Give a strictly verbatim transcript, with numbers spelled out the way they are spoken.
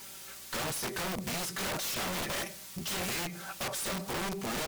कम से कम बीस ग्रंथ शामिल हैं जिन्हें अब संपूर्ण पूरे